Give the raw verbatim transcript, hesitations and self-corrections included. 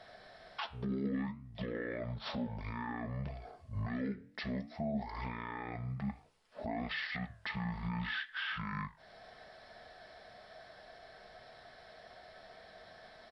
gone from him, Milt took her hand, pressed it to his cheek.